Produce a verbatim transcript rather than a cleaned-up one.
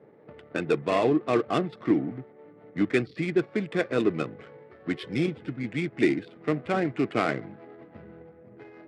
and the bowl are unscrewed, you can see the filter element, which needs to be replaced from time to time.